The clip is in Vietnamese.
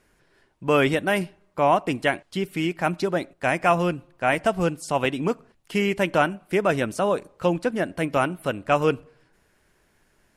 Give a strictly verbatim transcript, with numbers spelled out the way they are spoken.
Bởi hiện nay có tình trạng chi phí khám chữa bệnh cái cao hơn, cái thấp hơn so với định mức, khi thanh toán phía bảo hiểm xã hội không chấp nhận thanh toán phần cao hơn.